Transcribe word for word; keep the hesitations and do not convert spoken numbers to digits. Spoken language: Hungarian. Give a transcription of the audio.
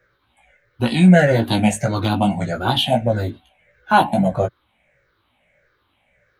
De ő már értelmezte magában, hogy a vásárba megy, hát nem akar